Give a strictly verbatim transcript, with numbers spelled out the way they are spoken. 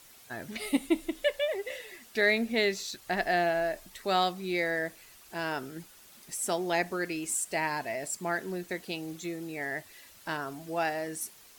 Um, during his uh, twelve-year um, celebrity status, Martin Luther King Junior Um, was